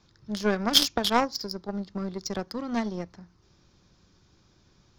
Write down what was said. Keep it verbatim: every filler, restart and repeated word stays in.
джой можешь пожалуйста запомнить мою литературу на лето